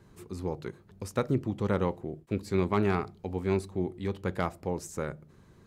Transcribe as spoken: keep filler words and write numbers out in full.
złotych. Ostatnie półtora roku funkcjonowania obowiązku J P K w Polsce